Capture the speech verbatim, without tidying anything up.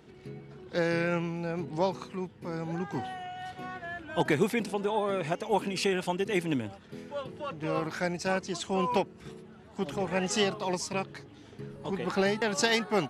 Uh, walkclub uh, Maluku. Oké, okay, hoe vindt u van de, het organiseren van dit evenement? De organisatie is gewoon top. Goed georganiseerd, alles strak. Goed okay. begeleid. Dat is één punt.